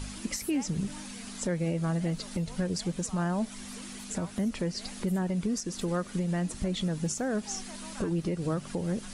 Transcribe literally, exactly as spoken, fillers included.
Excuse me, Sergei Ivanovich interposed with a smile. Self-interest did not induce us to work for the emancipation of the serfs, but we did work for it.